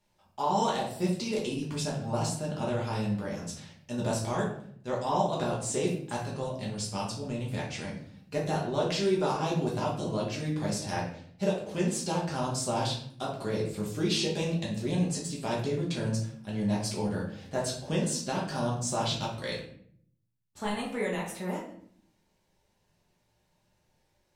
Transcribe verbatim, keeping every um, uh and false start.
all at fifty to eighty percent less than other high-end brands. And the best part? They're all about safe, ethical, and responsible manufacturing. Get that luxury vibe without the luxury price tag. Hit up quince.com slash upgrade for free shipping and three sixty-five day returns on your next order. That's quince.com slash upgrade. Planning for your next trip?